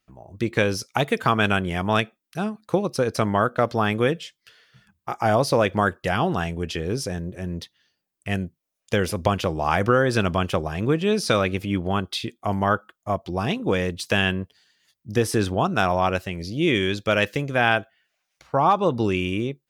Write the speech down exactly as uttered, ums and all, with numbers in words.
because I could comment on YAML like, oh, cool. It's a, it's a markup language. I also like markdown languages, and, and, and there's a bunch of libraries and a bunch of languages. So like if you want to, a markup language, then this is one that a lot of things use. But I think that probably